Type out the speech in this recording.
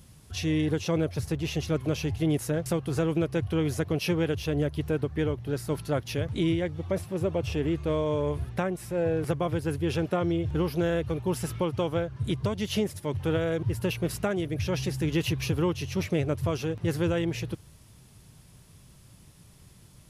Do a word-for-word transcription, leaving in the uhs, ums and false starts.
Ci leczone przez te dziesięć lat w naszej klinice są to zarówno te, które już zakończyły leczenie, jak i te dopiero, które są w trakcie. I jakby Państwo zobaczyli, to tańce, zabawy ze zwierzętami, różne konkursy sportowe i to dzieciństwo, które jesteśmy w stanie większości z tych dzieci przywrócić, uśmiech na twarzy, jest, wydaje mi się, tu